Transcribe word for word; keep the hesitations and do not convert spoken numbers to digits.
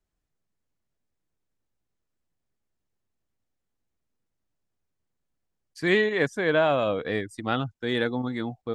Sí, ese era, eh, si mal no estoy, era como que un juego